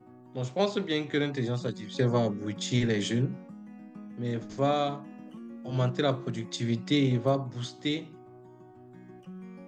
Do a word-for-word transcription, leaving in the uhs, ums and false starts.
Donc, je pense bien que l'intelligence artificielle va abrutir les jeunes, mais va augmenter la productivité et va booster